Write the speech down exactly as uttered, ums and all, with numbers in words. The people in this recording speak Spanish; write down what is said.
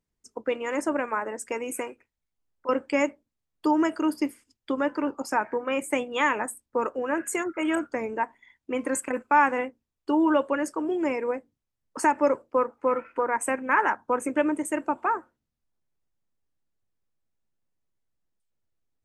opiniones sobre madres que dicen, ¿por qué tú me crucif tú me cru- o sea, tú me señalas por una acción que yo tenga, mientras que el padre tú lo pones como un héroe, o sea, por, por, por, por hacer nada, por simplemente ser papá?